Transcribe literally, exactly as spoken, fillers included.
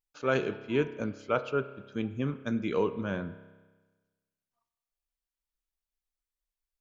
A fly appeared and fluttered between him and the old man.